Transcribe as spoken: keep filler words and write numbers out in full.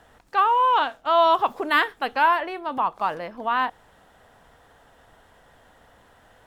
ก็เออขอบคุณนะแต่ก็รีบมาบอกก่อนเลยเพราะว่า